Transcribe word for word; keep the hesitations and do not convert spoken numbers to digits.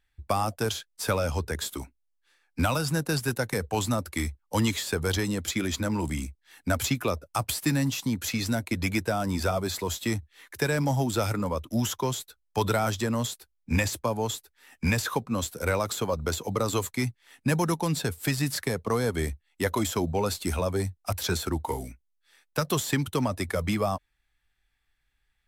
Páteř celého textu. Naleznete zde také poznatky, o nichž se veřejně příliš nemluví, například abstinenční příznaky digitální závislosti, které mohou zahrnovat úzkost, podrážděnost, nespavost, neschopnost relaxovat bez obrazovky nebo dokonce fyzické projevy, jako jsou bolesti hlavy a třes rukou. Tato symptomatika bývá